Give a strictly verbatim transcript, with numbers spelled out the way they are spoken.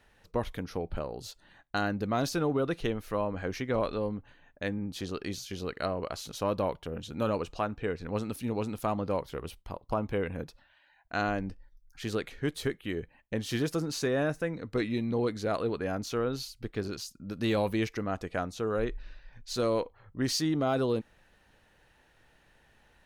birth control pills, and the man's to know where they came from, how she got them. And she's like, she's like, oh, I saw a doctor. And she's like, no, no, it was Planned Parenthood. It wasn't the, you know, it wasn't the Family Doctor. It was Planned Parenthood. And she's like, who took you? And she just doesn't say anything, but you know exactly what the answer is because it's the, the obvious dramatic answer, right? So we see Madeline.